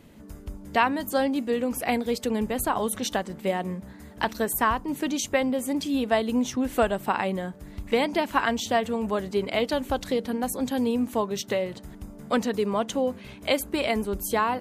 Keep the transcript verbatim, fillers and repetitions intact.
Damit sollen die Bildungseinrichtungen besser ausgestattet werden. Adressaten für die Spende sind die jeweiligen Schulfördervereine. Während der Veranstaltung wurde den Elternvertretern das Unternehmen vorgestellt. Unter dem Motto S B N Sozial